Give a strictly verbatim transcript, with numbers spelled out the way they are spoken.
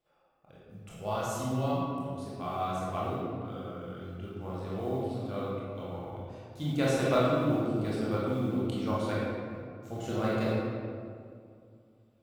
trois à six mois, donc c'est pas c'est pas long. Heu, deux point zéro qui sortira dans dans qui ne casserait pas tout, donc qui ne casserait pas tout, donc qui genre serait fonctionnerait canon.